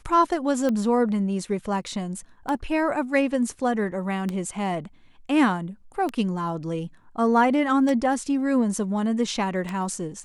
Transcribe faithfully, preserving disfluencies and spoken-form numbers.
Prophet was absorbed in these reflections. A pair of ravens fluttered around his head, and, croaking loudly, alighted on the dusty ruins of one of the shattered houses.